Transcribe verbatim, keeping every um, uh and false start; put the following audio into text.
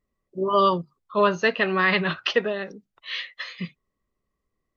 واو. هو ازاي كان معانا وكده يعني؟